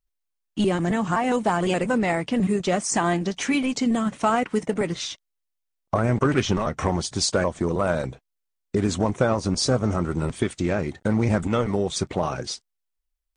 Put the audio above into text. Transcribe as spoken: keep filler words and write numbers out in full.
I am an Ohio Valley Native American who just signed a treaty to not fight with the British. I am British and I promise to stay off your land. It is one thousand seven hundred fifty-eight and we have no more supplies.